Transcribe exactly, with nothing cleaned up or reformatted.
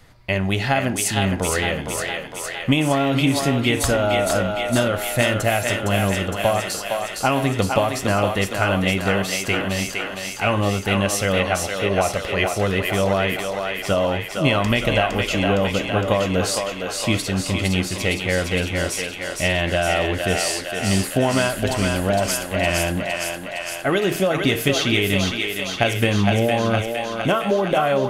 And we haven't we seen Berea yet. Meanwhile, Houston gets uh, a, another fantastic win over the Bucks. I don't think the Bucks, now that they've kind of made their statement, I don't know that they necessarily have a whole lot to play for, they feel like. So, you know, make of that what you will, but regardless, Houston continues to take care of business. And uh, with this new format between the rest, and I really feel like the officiating has been more, not more dialed